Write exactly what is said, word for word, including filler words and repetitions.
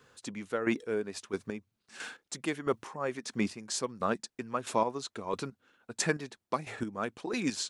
to be very earnest with me, to give him a private meeting some night in my father's garden, attended by whom I please.